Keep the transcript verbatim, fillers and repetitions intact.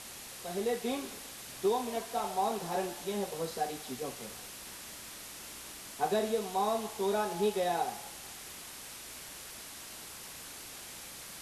पहले दिन दो मिनट का मौन धारण किए हैं बहुत सारी चीजों के। अगर ये मौन तोड़ा नहीं गया